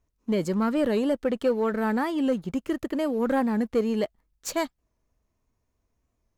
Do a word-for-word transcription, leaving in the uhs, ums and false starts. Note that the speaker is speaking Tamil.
நிஜமாவே ரயில பிடிக்க ஓடுறானா இல்ல இடிக்கிறதுக்குனே ஓடுறானான்னு தெரியல, ச்சே.